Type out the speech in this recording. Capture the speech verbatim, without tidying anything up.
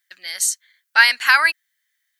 by empowering